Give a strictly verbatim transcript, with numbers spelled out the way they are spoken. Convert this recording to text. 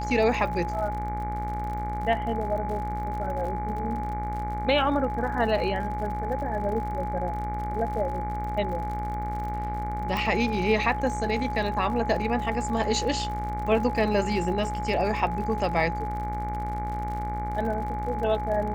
كتير قوي حبيته. اه ده حلو برضه، فكرته عجبتني. مي عمر بصراحة لا يعني مسلسلاتها عجبتني بصراحة، لا عجبتني حلوة. ده حقيقي، هي حتى السنة دي كانت عاملة تقريبا حاجة اسمها إيش إيش، برضو كان لذيذ، الناس كتير قوي حبته وتابعته. انا ما شفتوش ده، هو كان